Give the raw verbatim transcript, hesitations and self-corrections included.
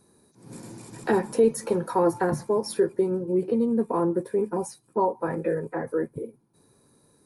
Acetates can cause asphalt stripping, weakening the bond between asphalt binder and aggregate.